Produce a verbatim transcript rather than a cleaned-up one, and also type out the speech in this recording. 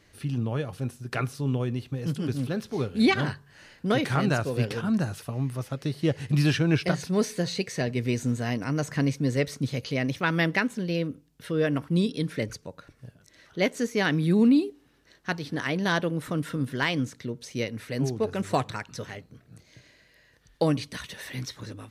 viel neu, auch wenn es ganz so neu nicht mehr ist. Du bist Flensburgerin. Ja, ne? Neu Wie kam das? Wie kam das? Warum, was hat dich hier in diese schöne Stadt? Es muss das Schicksal gewesen sein. Anders kann ich es mir selbst nicht erklären. Ich war in meinem ganzen Leben früher noch nie in Flensburg. Ja. Letztes Jahr im Juni hatte ich eine Einladung von fünf Lions Clubs hier in Flensburg, oh, einen Vortrag zu halten. Und ich dachte, Flensburg, aber